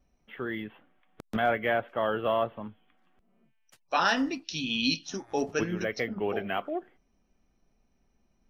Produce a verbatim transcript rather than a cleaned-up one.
trees. Madagascar is awesome. Find the key to open Would you the like temple. a golden apple?